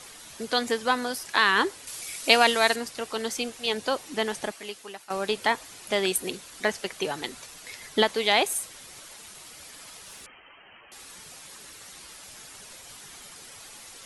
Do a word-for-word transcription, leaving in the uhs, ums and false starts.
Entonces vamos a evaluar nuestro conocimiento de nuestra película favorita de Disney, respectivamente. ¿La tuya es?